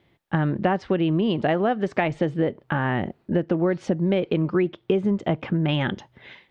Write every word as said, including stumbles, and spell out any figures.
Um, that's what he means. I love this guy says that uh, that the word submit in Greek isn't a command.